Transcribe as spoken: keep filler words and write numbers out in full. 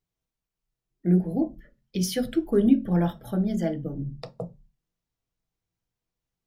Le groupe est surtout connu pour leurs premiers albums.